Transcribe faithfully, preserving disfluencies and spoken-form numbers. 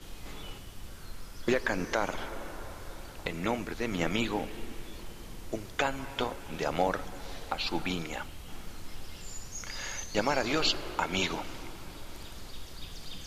Voy a cantar en nombre de mi amigo un canto de amor a su viña. Llamar a Dios amigo.